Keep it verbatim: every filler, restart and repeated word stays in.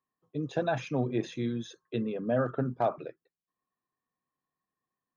International issues in the American public.